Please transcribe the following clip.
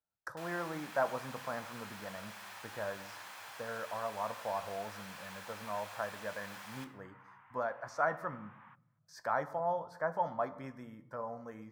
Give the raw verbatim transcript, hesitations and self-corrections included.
Clearly, that wasn't the plan from the beginning, because there are a lot of plot holes, and, and it doesn't all tie together neatly. But aside from Skyfall, Skyfall might be the, the only